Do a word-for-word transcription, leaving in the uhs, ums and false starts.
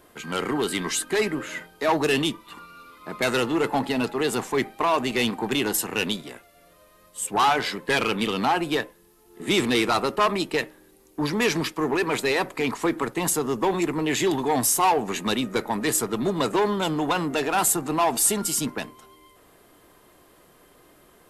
Nas ruas e nos sequeiros é o granito, a pedra dura com que a natureza foi pródiga em cobrir a serrania. Soajo, terra milenária, vive na idade atómica os mesmos problemas da época em que foi pertença de Dom Hermenegildo Gonçalves, marido da Condessa de Mumadona, no ano da graça de novecentos e cinquenta.